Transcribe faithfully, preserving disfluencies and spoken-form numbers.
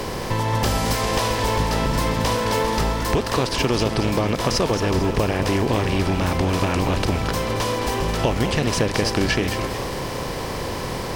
Podcast sorozatunkban a Szabad Európa Rádió archívumából válogatunk. A Müncheni szerkesztőség